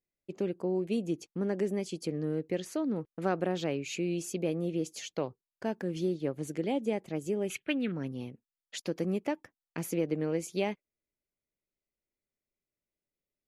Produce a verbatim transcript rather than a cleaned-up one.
И только увидеть многозначительную персону, воображающую из себя невесть что, как в ее взгляде отразилось понимание. Что-то не так? Осведомилась я,